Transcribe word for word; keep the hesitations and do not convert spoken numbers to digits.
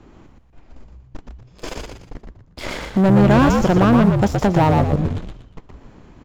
Номера с Романом Постоваловым.